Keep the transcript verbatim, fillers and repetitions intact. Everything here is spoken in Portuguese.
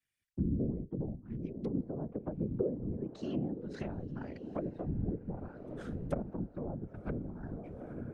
Muito bom. Então, ela tá pagando dois mil e quinhentos reais na época.